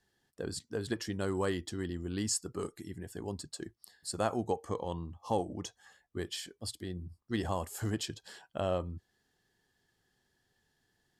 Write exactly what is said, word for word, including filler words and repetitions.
there was there was literally no way to really release the book, even if they wanted to. So that all got put on hold, which must have been really hard for Richard. Um,